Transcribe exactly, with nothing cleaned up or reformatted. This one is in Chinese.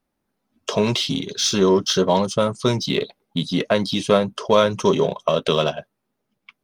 酮体是由脂肪酸分解以及氨基酸脱氨作用而得来。